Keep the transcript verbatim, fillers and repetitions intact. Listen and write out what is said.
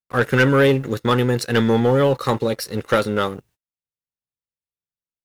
are commemorated with monuments and a memorial complex in Krasnodon.